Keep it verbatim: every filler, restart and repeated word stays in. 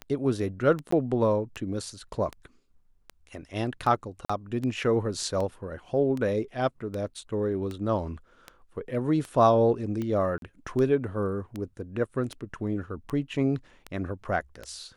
It was a dreadful blow to Missus Cluck, and Aunt Cockletop didn't show herself for a whole day after that story was known, for every fowl in the yard twitted her with the difference between her preaching and her practice.